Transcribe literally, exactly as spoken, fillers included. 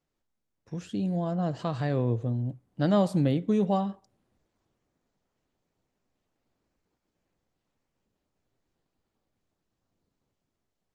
不是樱花，那它还有分？难道是玫瑰花？